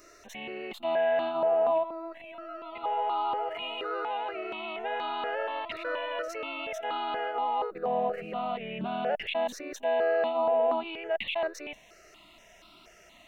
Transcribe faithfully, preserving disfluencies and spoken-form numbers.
Gloria in excelsis Deo in excelsis